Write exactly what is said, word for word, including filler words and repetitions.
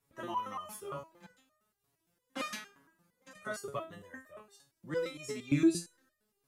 them on and off, so press the button and there it goes. Really easy to use.